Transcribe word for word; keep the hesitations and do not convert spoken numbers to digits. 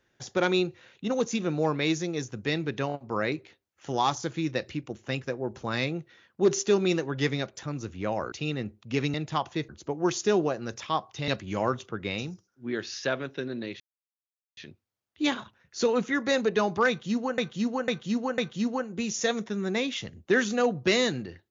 But I mean, you know what's even more amazing is the bend but don't break philosophy that people think that we're playing would still mean that we're giving up tons of yards and giving in top fifty, but we're still what in the top ten up yards per game. We are seventh in the nation. Yeah. So if you're bend but don't break, you wouldn't, you wouldn't, you wouldn't, you wouldn't be seventh in the nation. There's no bend